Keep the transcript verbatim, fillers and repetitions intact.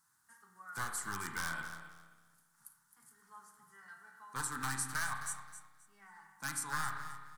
That's really bad. That's what he loves to do. Those are nice towels. Yeah. Thanks a lot.